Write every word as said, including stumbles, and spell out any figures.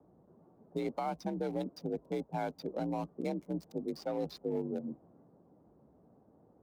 The bartender went to the keypad to unlock the entrance to the cellar storeroom.